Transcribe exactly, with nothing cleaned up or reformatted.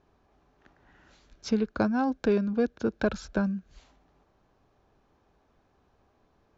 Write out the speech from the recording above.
телеканал тнв татарстан